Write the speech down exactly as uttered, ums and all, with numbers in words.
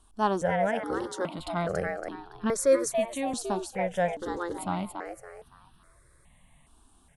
That is unlikely entirely. And I say this with due respect to your judgment, Whiteside.